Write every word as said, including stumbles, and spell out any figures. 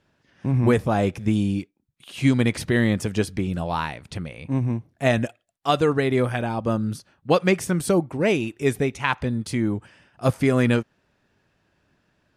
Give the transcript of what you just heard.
mm-hmm. with like the human experience of just being alive to me. Mm-hmm. And other Radiohead albums, what makes them so great is they tap into a feeling of